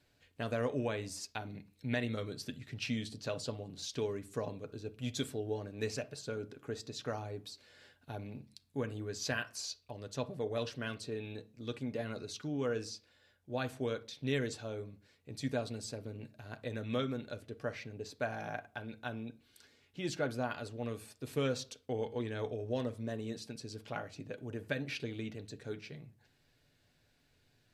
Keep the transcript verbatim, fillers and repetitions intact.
Now, there are always um, many moments that you can choose to tell someone's story from, but there's a beautiful one in this episode that Chris describes um, when he was sat on the top of a Welsh mountain looking down at the school where his wife worked near his home in two thousand seven uh, in a moment of depression and despair. And, and he describes that as one of the first or, or, you know, or one of many instances of clarity that would eventually lead him to coaching.